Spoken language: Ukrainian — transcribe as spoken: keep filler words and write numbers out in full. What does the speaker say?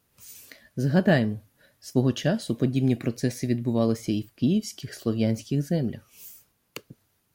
Згадаймо, свого часу подібні процеси відбувалися і в київських слов'янських землях